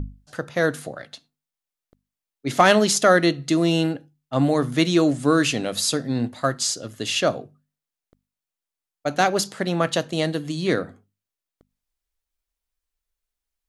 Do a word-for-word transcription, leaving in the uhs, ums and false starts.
prepared for it. We finally started doing a more video version of certain parts of the show, but that was pretty much at the end of the year.